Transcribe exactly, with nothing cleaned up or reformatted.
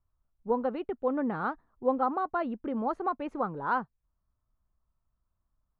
உங்க வீட்டு பொண்ணுன்னா உங்க அம்மா அப்பா இப்படி மோசமா பேசுவாங்களா?